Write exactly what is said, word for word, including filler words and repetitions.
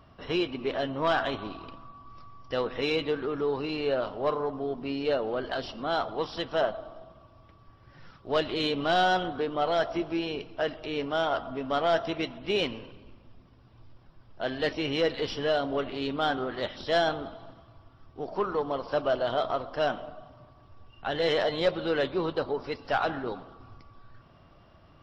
التوحيد بأنواعه، توحيد الألوهية والربوبية والأسماء والصفات، والإيمان بمراتب الإيمان بمراتب الدين التي هي الإسلام والإيمان والإحسان، وكل مرتبة لها أركان، عليه أن يبذل جهده في التعلم